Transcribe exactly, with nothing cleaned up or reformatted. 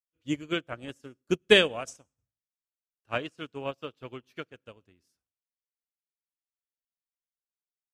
비극을 당했을 그때 와서 다윗을 도와서 적을 추격했다고 돼 있어요.